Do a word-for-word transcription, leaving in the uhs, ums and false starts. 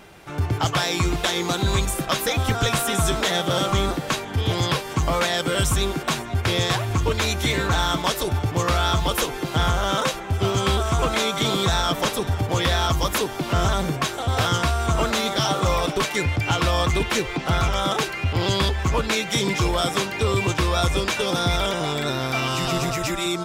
I buy you diamond rings, I'll take you places you've never been, mm, or ever seen. Yeah, Onigi ra moto, mora moto, ah, mm, Onigi la photo, moya photo, ah, ah, Oniga lo Tokyo, I love Tokyo, ah, mm, Onigi jo azonto, mojo azonto, ah.